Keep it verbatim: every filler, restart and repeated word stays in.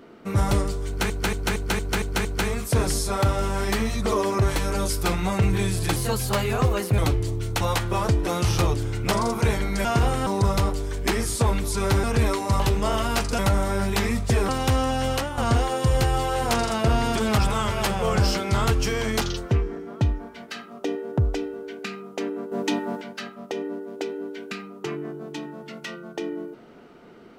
Принцесса и горы ростом он везде все свое возьмет. Лопата жжет, но время и солнце горело, мата летела. Ты нужна мне больше ночей.